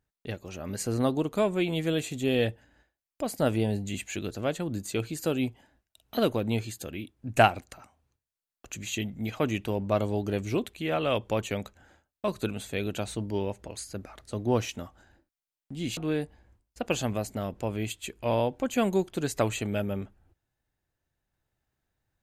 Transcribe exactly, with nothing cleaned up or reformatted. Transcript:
Jako że mamy sezon ogórkowy i niewiele się dzieje, postanowiłem dziś przygotować audycję o historii, a dokładnie o historii darta. Oczywiście nie chodzi tu o barową grę w rzutki, ale o pociąg, o którym swojego czasu było w Polsce bardzo głośno. Dziś zapraszam Was na opowieść o pociągu, który stał się memem.